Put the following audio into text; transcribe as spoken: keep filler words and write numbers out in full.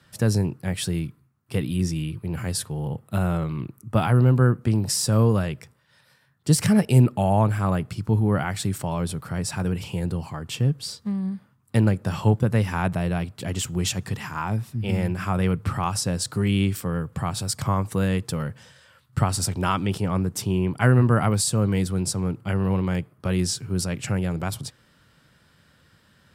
It doesn't actually get easy in high school. Um, but I remember being so like, just kind of in awe on how like people who were actually followers of Christ, how they would handle hardships mm. and like the hope that they had that I, I just wish I could have mm-hmm. and how they would process grief or process conflict or process like not making it on the team. I remember I was so amazed when someone, I remember one of my buddies who was like trying to get on the basketball team.